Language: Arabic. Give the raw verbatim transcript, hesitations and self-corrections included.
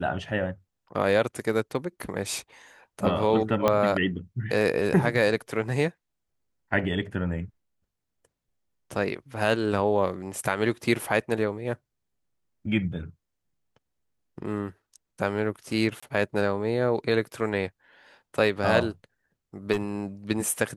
لا مش حيوان. غيرت كده التوبيك، ماشي. طب اه هو قلت اروح من بعيد بقى. آه، آه، حاجة إلكترونية؟ حاجة إلكترونية. طيب هل هو بنستعمله كتير في حياتنا اليومية؟ جدا. امم بنستعمله كتير في حياتنا اليومية وإلكترونية. طيب هل اه. بن... بنستخدمه